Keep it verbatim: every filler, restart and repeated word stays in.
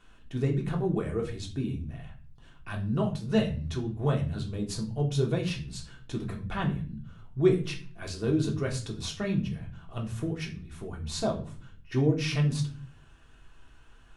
do they become aware of his being there, and not then till Gwen has made some observations to the companion, which, as those addressed to the stranger, unfortunately for himself, George Shenstone